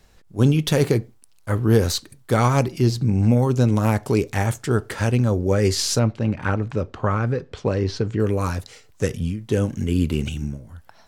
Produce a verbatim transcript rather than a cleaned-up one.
When you take a, a risk, God is more than likely, after cutting away something out of the private place of your life that you don't need anymore,